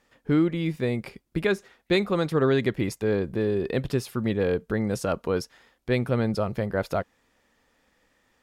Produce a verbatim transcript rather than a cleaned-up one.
Who do you think? Because Ben Clemens wrote a really good piece. The the impetus for me to bring this up was Ben Clemens on Fangraphs dot com.